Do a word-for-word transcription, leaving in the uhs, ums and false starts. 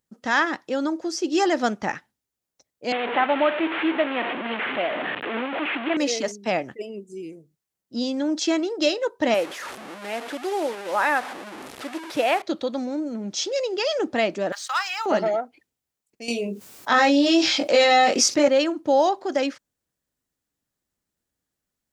Tá, eu não conseguia levantar. É, estava amortecida a minha minhas pernas, eu não conseguia mexer as En perna. entendi. E não tinha ninguém no prédio, né, tudo lá, tudo quieto, todo mundo não tinha ninguém no prédio, era só eu ali. Aham. Sim. Aí, eh, esperei um pouco, daí